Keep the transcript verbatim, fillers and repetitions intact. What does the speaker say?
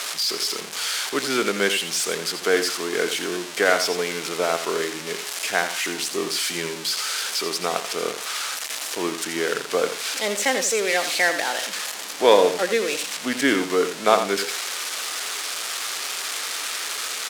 system, which is an emissions thing. So basically, as your gasoline is evaporating, it captures those fumes so as not to pollute the air. But in Tennessee, we don't care about it. Well, or do we? We do, but not in this.